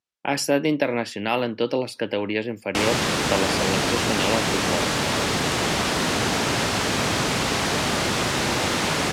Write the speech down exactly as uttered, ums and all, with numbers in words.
Ha estat internacional en totes les categories inferiors de la selecció espanyola de futbol.